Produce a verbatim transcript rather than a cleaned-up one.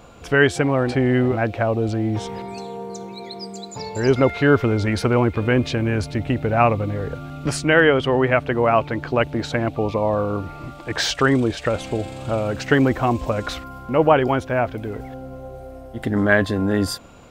It's very similar to mad cow disease. There is no cure for the disease, so the only prevention is to keep it out of an area. The scenarios where we have to go out and collect these samples are extremely stressful, uh, extremely complex. Nobody wants to have to do it. You can imagine these